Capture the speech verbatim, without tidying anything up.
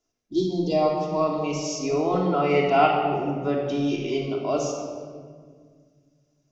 In der Kommission neue Daten über die in Ost